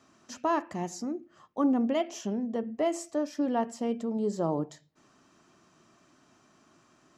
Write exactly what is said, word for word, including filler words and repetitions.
Sparkassen und dem Blättchen de beste Schülerzeitung gesaut.